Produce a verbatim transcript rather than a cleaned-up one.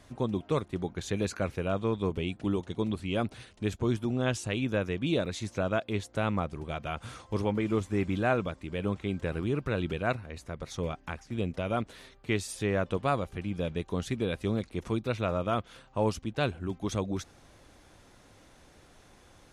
O conductor tivo que ser escarcerado do vehículo que conducía despois dunha saída de vía registrada esta madrugada. Os bombeiros de Vilalba tiveron que intervir para liberar a esta persoa accidentada que se atopaba ferida de consideración e que foi trasladada ao Hospital Lucas Augusto